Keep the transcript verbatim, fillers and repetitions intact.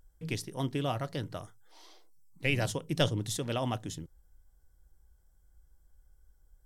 Oikeasti on tilaa rakentaa. Ja Itä-Suomi tietysti on vielä oma kysymys.